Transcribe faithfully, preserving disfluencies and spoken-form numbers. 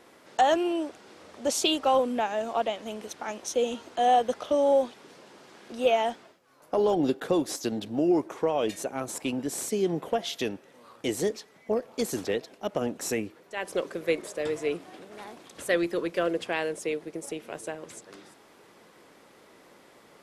Um, the seagull, no, I don't think it's Banksy. Uh, the claw, yeah. Along the coast and more crowds asking the same question. Is it or isn't it a Banksy? Dad's not convinced though, is he? No. So we thought we'd go on a trail and see if we can see for ourselves.